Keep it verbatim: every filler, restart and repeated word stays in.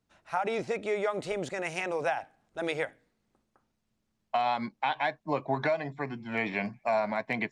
How do you think your young team's going to handle that? Let me hear. Um, I, I look, we're gunning for the division. Um, I think it's